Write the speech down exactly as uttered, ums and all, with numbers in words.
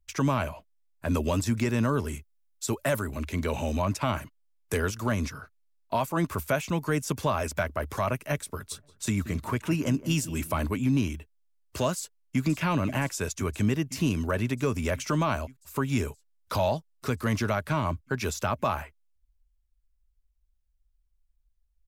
extra mile, and the ones who get in early so everyone can go home on time. There's Grainger, offering professional-grade supplies backed by product experts so you can quickly and easily find what you need. Plus, you can count on access to a committed team ready to go the extra mile for you. Call, click Grainger dot com, or just stop by.